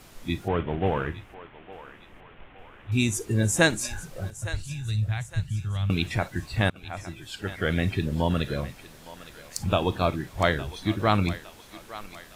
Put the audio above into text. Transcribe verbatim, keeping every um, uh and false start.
before the Lord. He's, in a sense, appealing back to Deuteronomy chapter ten, a passage of scripture I mentioned a moment ago, about what God requires. Deuteronomy